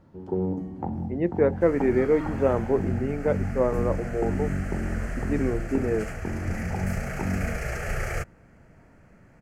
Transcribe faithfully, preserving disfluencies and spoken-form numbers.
Inyito ya kabiri rero y'ijambo impinga isobanura umuntu ugirira undi neza.